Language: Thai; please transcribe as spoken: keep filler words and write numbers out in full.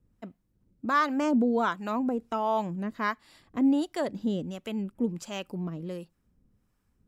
บ้านแม่บัวน้องใบตองนะคะอันนี้เกิดเหตุเนี่ยเป็นกลุ่มแชร์กลุ่มใหม่เลย